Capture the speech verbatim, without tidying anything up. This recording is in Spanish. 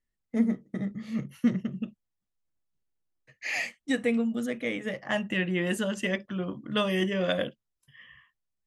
Yo tengo un buzo que dice Anti-Oribe Social Club, lo voy a llevar.